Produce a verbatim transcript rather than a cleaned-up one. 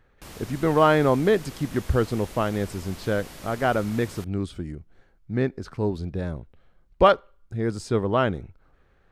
If you've been relying on Mint to keep your personal finances in check, I got a mix of news for you. Mint is closing down. But here's a silver lining.